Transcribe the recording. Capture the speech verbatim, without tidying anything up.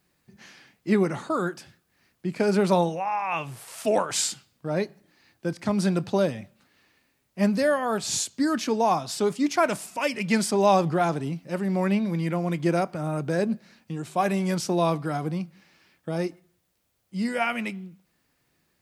It would hurt because there's a law of force, right, that comes into play. And there are spiritual laws. So if you try to fight against the law of gravity every morning when you don't want to get up and out of bed, and you're fighting against the law of gravity, right, you're having to